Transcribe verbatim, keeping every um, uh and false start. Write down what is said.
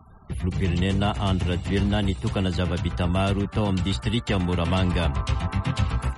Filopirenena Andra Velona nitokana zava-bita maro tao amin'ny distrika Moramanga.